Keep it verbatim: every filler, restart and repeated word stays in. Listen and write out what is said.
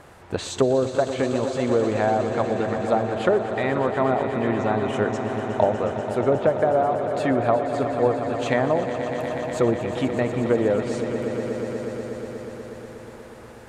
The store section, you'll see where we have a couple different designs of shirts, and we're coming out with new designs of shirts also. So go check that out to help support the channel so we can keep making videos.